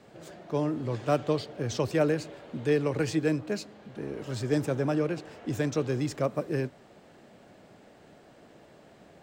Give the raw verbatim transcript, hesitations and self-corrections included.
con los datos eh, sociales de los residentes, de residencias de mayores y centros de discapacidad. Eh,